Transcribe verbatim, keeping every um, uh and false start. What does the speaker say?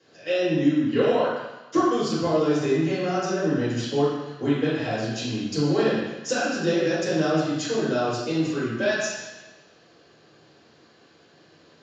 And New York. For Booster Parlays, the in-game odds in every major sport, WynnBET has what you need to win. Sign up today, bet ten dollars, get two hundred dollars in free bets.